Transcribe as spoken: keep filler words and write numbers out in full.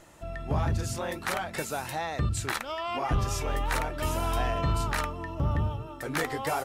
Why I just slang crack? Cause I had to. Why I just slang crack? Cause I had to. A nigga got